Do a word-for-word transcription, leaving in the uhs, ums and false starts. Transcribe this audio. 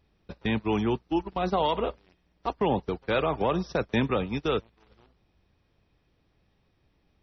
setembro ou em outubro, mas a obra está pronta. Eu quero agora em setembro ainda